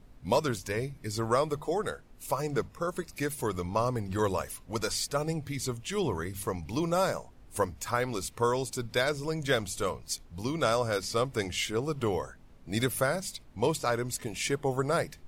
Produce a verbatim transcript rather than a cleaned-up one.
Mother's Day is around the corner. Find the perfect gift for the mom in your life with a stunning piece of jewelry from Blue Nile. From timeless pearls to dazzling gemstones, Blue Nile has something she'll adore. Need it fast? Most items can ship overnight.